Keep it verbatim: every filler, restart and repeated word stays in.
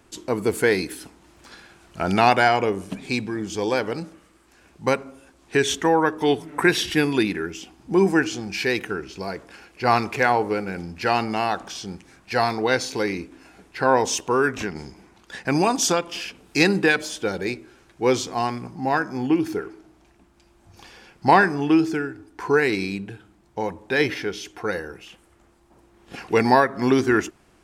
of the faith, uh, not out of Hebrews eleven, but historical Christian leaders, movers and shakers like John Calvin and John Knox and John Wesley, Charles Spurgeon. And one such in-depth study was on Martin Luther. Martin Luther prayed audacious prayers. When Martin Luther